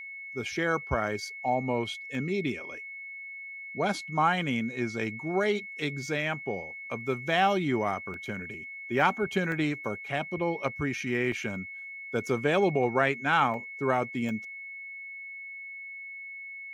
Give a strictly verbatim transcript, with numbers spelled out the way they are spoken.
the share price almost immediately. West Mining is a great example of the value opportunity, the opportunity for capital appreciation that's available right now throughout the entire